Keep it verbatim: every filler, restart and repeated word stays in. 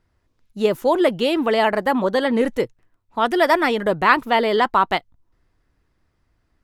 என் ஃபோன்ல கேம் விளையாடுறத மொதல்ல நிறுத்து. அதுல தான் நான் என்னோட பேங்க் வேலையெல்லாம் பாப்பேன்.